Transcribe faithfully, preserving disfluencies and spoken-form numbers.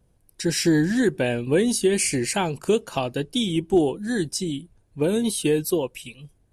这是日本文学史上可考的第一部日记文学作品。